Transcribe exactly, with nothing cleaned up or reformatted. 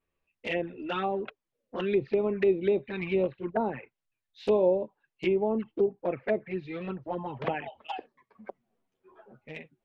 and now only seven days left and he has to die. So he wants to perfect his human form of life. Okay.